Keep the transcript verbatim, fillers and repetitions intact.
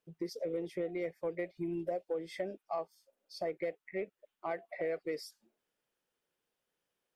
This eventually afforded him the position of psychiatric art therapist.